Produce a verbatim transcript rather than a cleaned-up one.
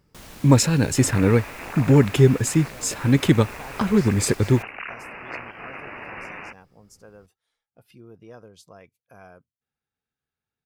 ꯃꯁꯥꯟꯅ ꯑꯁꯤ ꯁꯥꯟꯅꯔꯣꯏ꯫ ꯕꯣꯔꯗ ꯒꯦꯝ ꯑꯁꯤ ꯁꯥꯟꯅꯈꯤꯕ ꯑꯔꯣꯏꯕ ꯃꯤꯁꯛ ꯑꯗꯨ